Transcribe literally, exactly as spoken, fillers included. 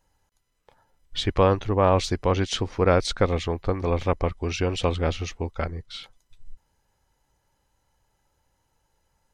S'hi poden trobar els dipòsits sulfurats que resulten de les repercussions dels gasos volcànics.